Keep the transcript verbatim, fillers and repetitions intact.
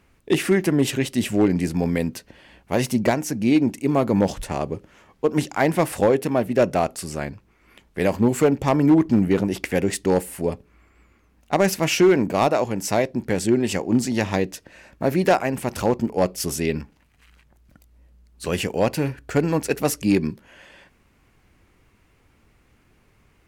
Ich fühlte mich richtig wohl in diesem Moment, weil ich die ganze Gegend immer gemocht habe und mich einfach freute, mal wieder da zu sein. Wenn auch nur für ein paar Minuten, während ich quer durchs Dorf fuhr. Aber es war schön, gerade auch in Zeiten persönlicher Unsicherheit, mal wieder einen vertrauten Ort zu sehen. Solche Orte können uns etwas geben.